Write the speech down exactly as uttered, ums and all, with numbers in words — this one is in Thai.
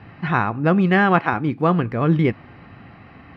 ถามแล้วมีหน้ามาถามอีกว่าเหมือนกับว่าเหรียญ